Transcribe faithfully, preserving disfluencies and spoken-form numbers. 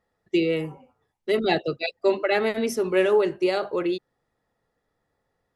Sí, ve. Entonces me va a tocar comprarme mi sombrero volteado orilla.